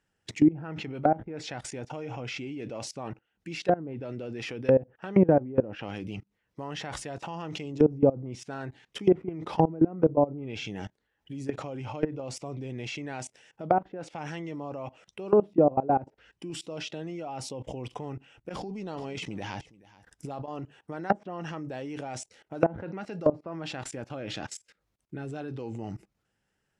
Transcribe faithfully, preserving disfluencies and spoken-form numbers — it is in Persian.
جویی هم که به برخی از شخصیت‌های حاشیه‌ای داستان بیشتر میدان داده شده، همین رویه را شاهدیم و آن شخصیت‌ها هم که اینجا زیاد نیستند توی فیلم کاملا به بار می‌نشینند. ریزه‌کاری‌های داستان دلنشین است و بخشی از فرهنگ ما را درست یا غلط، دوست داشتنی یا اعصاب خرد کن به خوبی نمایش می‌دهد. زبان و نثر آن هم دقیق است و در خدمت داستان و شخصیت‌هایش است. نظر دوم،